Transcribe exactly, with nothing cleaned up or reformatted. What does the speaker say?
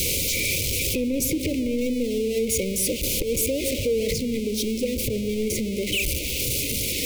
En este torneo no hubo descenso, pese a jugarse una liguilla fue no descender.